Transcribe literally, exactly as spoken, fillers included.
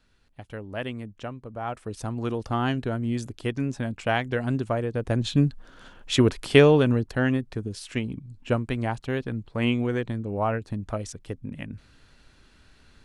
After letting it jump about for some little time to amuse the kittens and attract their undivided attention, she would kill and return it to the stream, jumping after it and playing with it in the water to entice a kitten in.